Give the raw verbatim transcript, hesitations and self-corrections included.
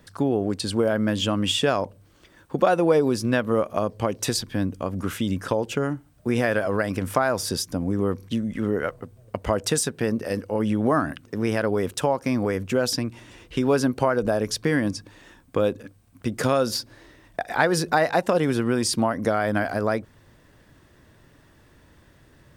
school, which is where I met Jean-Michel, who, by the way, was never a participant of graffiti culture. We had a rank-and-file system. We were you, you were a, a participant, and or you weren't. We had a way of talking, a way of dressing. He wasn't part of that experience, but because I was, I, I thought he was a really smart guy, and I, I liked.